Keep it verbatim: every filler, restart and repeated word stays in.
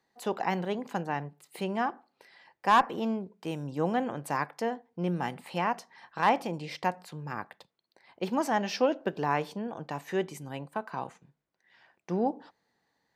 zog einen Ring von seinem Finger, gab ihn dem Jungen und sagte: Nimm mein Pferd, reite in die Stadt zum Markt. Ich muss eine Schuld begleichen und dafür diesen Ring verkaufen. Du